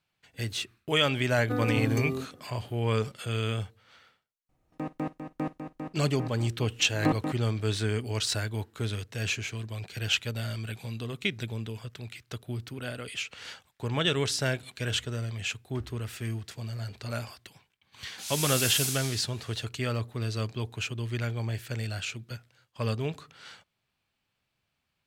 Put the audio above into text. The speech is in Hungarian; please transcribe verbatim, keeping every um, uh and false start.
Egy olyan világban élünk, ahol ö, nagyobb a nyitottság a különböző országok között, elsősorban kereskedelemre gondolok itt, de gondolhatunk itt a kultúrára is. Akkor Magyarország a kereskedelem és a kultúra főútvonalán található. Abban az esetben viszont, hogyha kialakul ez a blokkosodó világ, amely felé lássuk be haladunk,